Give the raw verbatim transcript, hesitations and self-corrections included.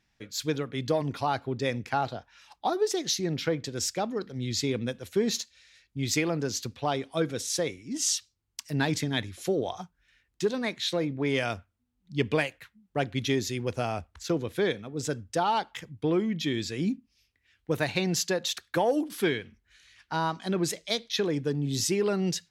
whether it be Don Clark or Dan Carter. I was actually intrigued to discover at the museum that the first New Zealanders to play overseas in eighteen eighty-four didn't actually wear your black rugby jersey with a silver fern. It was a dark blue jersey with a hand-stitched gold fern. Um, and it was actually the New Zealand